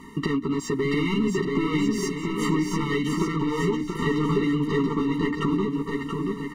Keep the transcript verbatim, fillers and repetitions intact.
Entrei na C B N, depois fui para a editora Globo, aí trabalhei um tempo na arquitetura.